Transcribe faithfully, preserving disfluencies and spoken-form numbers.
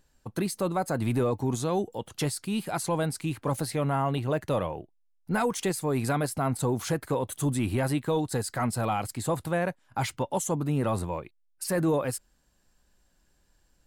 tristodvadsať videokurzov od českých a slovenských profesionálnych lektorov. Naučte svojich zamestnancov všetko od cudzích jazykov cez kancelársky softvér až po osobný rozvoj. Seduo bodka es ká